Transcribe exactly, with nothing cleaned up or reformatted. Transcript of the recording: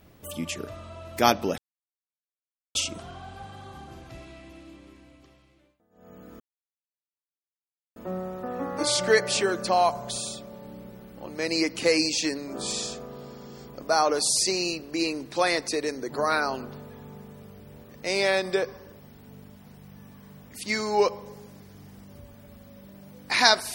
future. God bless you. The scripture talks on many occasions about a seed being planted in the ground. And if you have